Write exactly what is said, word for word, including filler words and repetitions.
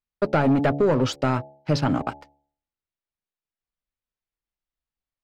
Jotain, mitä puolustaa, he sanovat.